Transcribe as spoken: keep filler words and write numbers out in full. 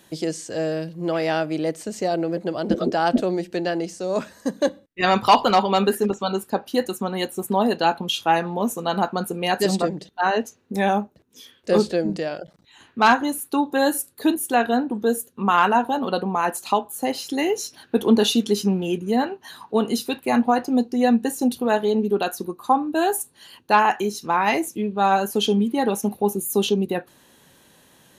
Ist äh, Neujahr wie letztes Jahr, nur mit einem anderen Datum. Ich bin da nicht so. Ja, man braucht dann auch immer ein bisschen, bis man das kapiert, dass man jetzt das neue Datum schreiben muss und dann hat man es im März irgendwann geschnallt. Ja. Das okay. stimmt, ja. Maris, du bist Künstlerin, du bist Malerin oder du malst hauptsächlich mit unterschiedlichen Medien und ich würde gern heute mit dir ein bisschen drüber reden, wie du dazu gekommen bist, da ich weiß über Social Media, du hast ein großes Social Media